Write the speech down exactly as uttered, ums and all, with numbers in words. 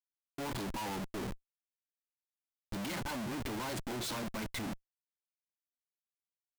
Okay, follow through. Again, I'm going to write both side by two.